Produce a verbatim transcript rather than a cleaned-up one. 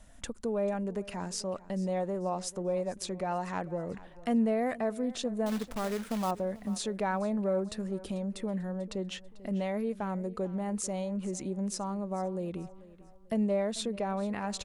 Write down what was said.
took the way under the castle, and there they lost the way that Sir Galahad rode. And there everych of them departed from other, and Sir Gawain rode till he came to an hermitage, and there he found the good man saying his evensong of Our Lady. And there Sir Gawain asked